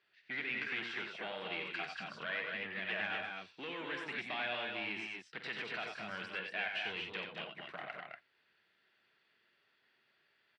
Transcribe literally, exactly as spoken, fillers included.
you're going to increase your quality of customer, right? And you're going to have lower risk that you buy all these potential customers that actually don't want your product.